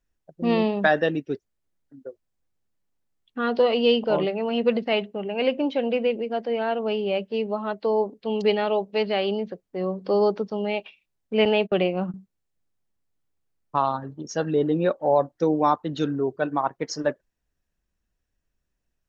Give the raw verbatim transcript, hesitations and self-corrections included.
अपन हम्म। पैदल ही तो चल- हाँ तो यही कर और लेंगे, वहीं पे डिसाइड कर लेंगे। लेकिन चंडी देवी का तो यार वही है कि वहां तो तुम बिना रोप पे जा ही नहीं सकते हो, तो वो तो तुम्हें लेना ही पड़ेगा। हाँ ये सब ले लेंगे। और तो वहाँ पे जो लोकल मार्केट्स लग